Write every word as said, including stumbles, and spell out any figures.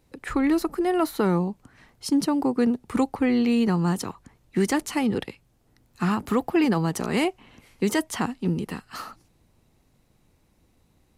졸려서 큰일 났어요. 신청곡은 브로콜리 너마저 유자차의 노래. 아, 브로콜리 너마저의 유자차입니다.